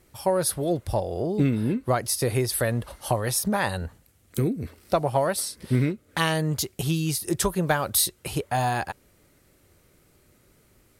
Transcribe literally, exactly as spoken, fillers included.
Horace Walpole mm-hmm. writes to his friend Horace Mann. Ooh. Double Horace. Mm-hmm. And he's talking about... Uh,